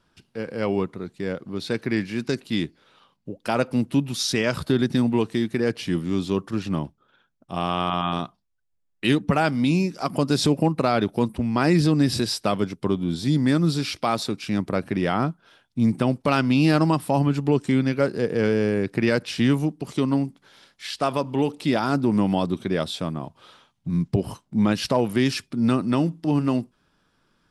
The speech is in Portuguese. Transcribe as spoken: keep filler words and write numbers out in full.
é, é outra, que é, você acredita que o cara com tudo certo, ele tem um bloqueio criativo, e os outros não. Ah, eu, para mim, aconteceu o contrário. Quanto mais eu necessitava de produzir, menos espaço eu tinha para criar. Então, para mim, era uma forma de bloqueio nega- é, é, criativo, porque eu não estava bloqueado o meu modo criacional. Hum, Por, mas talvez não, não por não